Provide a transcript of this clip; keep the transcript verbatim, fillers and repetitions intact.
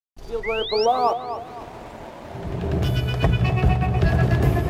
Feel where it belongs.